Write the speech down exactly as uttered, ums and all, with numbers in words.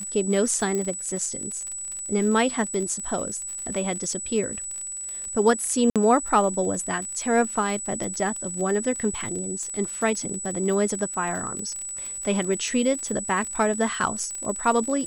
gave no sign of existence, and it might have been supposed that they had disappeared. But what seemed more probable was that, terrified by the death of one of their companions and frightened by the noise of the firearms, they had retreated to the back part of the house, or probably